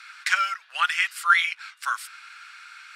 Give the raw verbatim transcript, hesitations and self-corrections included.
Code one hit free for